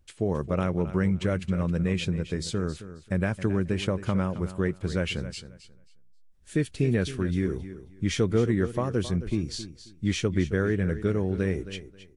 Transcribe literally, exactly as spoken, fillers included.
For but I will bring judgment on the nation that they serve, and afterward they shall come out with great possessions. fifteen As for you, you shall go to your fathers in peace, you shall be buried in a good old age.